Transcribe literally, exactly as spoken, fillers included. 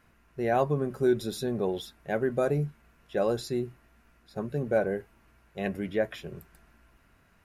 The album includes the singles "Everybody", "Jealousy", "Something Better", and "Rejection".